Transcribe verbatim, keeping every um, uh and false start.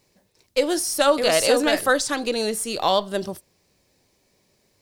It was so good. It was, so it was my good. first time getting to see all of them perform.